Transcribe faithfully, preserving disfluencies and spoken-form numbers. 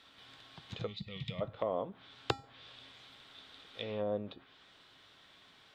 toast note dot com, and